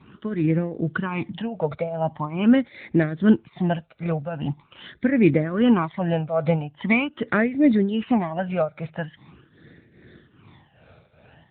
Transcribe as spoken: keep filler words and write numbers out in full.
inkorporirao u kraj drugog dela poeme nazvan Smrt ljubavi. Prvi deo je naslovljen Vodeni cvet, a između njih se nalazi orkestar.